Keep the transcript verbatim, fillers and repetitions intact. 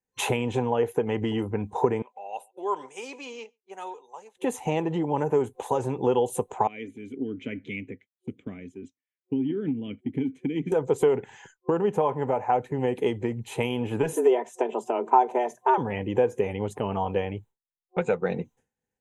change in life that maybe you've been putting off, or maybe, you know, life just handed you one of those pleasant little surprises or gigantic surprises. Well, you're in luck, because today's episode, we're going to be talking about how to make a big change. This is the Existential Stoic Podcast. I'm Randy. That's Danny. What's going on, Danny? What's up, Randy?